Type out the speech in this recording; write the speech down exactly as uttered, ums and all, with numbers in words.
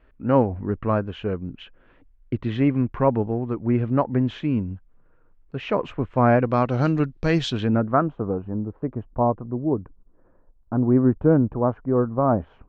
"No," replied the servants. "It is even probable that we have not been seen. The shots were fired about a hundred paces in advance of us in the thickest part of the wood, and we returned to ask your advice."